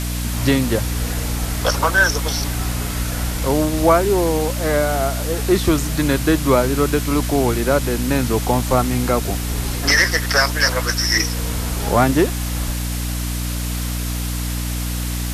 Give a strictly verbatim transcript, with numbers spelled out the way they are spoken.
Jinja. Waliwo uh, issues dine dedwaliro de tulikuwulira de nenzo confirmingako. Nyereke bitambula nga baziri. Wanje?